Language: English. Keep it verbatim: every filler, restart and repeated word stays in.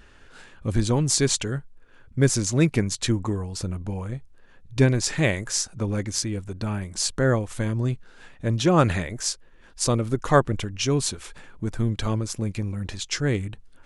Of his own sister, Missus Lincoln's two girls and a boy, Dennis Hanks, the legacy of the dying Sparrow family, and John Hanks, son of the carpenter Joseph, with whom Thomas Lincoln learned his trade,